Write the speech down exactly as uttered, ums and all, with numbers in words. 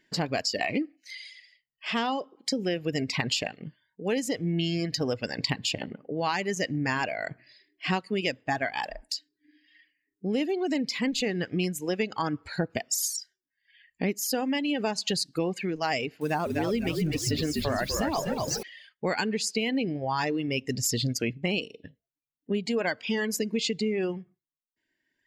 talk about today. How to live with intention. What does it mean to live with intention? Why does it matter? How can we get better at it? Living with intention means living on purpose, right? So many of us just go through life without, without really making decisions, decisions for, ourselves. for ourselves. We're understanding why we make the decisions we've made. We do what our parents think we should do.